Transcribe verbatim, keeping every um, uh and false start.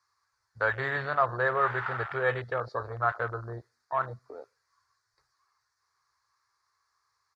The division of labor between the two editors was remarkably unequal.